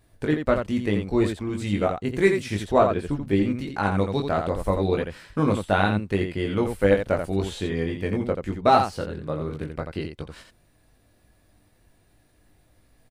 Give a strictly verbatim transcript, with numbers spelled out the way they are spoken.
tre partite in coesclusiva e tredici squadre su venti hanno votato a favore, nonostante che l'offerta fosse ritenuta più bassa del valore del pacchetto.